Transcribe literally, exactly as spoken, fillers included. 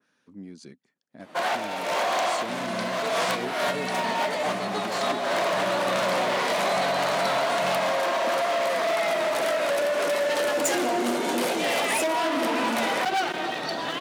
music at the time. So